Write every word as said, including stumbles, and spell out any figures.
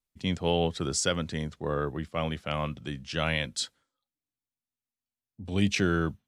eighteenth hole to the seventeenth, where we finally found the giant bleacher